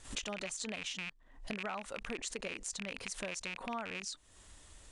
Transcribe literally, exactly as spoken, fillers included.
reached our destination, and Ralph approached the gates to make his first inquiries.